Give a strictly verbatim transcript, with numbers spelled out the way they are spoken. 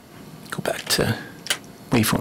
Go back to waveform.